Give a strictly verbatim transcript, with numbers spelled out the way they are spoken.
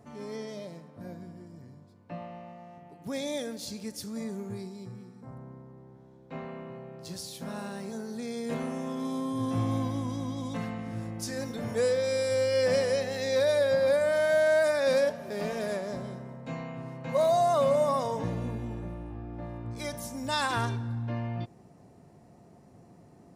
yeah, hers. But when she gets weary, just try a little tenderness. Oh, it's not